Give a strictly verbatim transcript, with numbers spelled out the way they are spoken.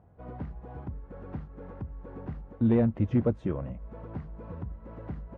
Le anticipazioni.